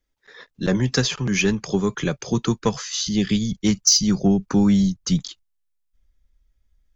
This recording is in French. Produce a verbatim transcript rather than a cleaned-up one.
La mutation du gène provoque la protoporphyrie érythropoïétique.